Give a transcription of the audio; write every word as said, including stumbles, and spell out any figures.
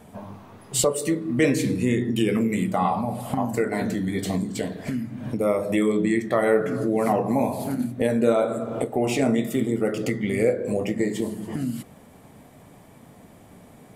substitute bensin he genung ni ta mo after ninety minutes on the the they will be tired worn out more and uh, Croatia midfield is relatively motivated